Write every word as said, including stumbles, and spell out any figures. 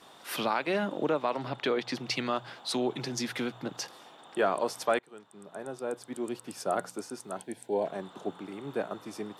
Frage oder warum habt ihr euch diesem Thema so intensiv gewidmet? Ja, aus zwei Gründen. Einerseits, wie du richtig sagst, es ist nach wie vor ein Problem. Der Antisemitismus